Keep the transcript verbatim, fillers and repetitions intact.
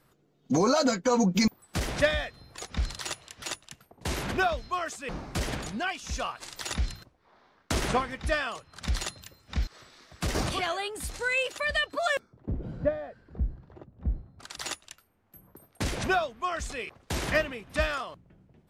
बोला धक्का मुक्की। Dead. No mercy. Nice shot. Target down. Killing spree for the blue. Dead. No mercy. Enemy down.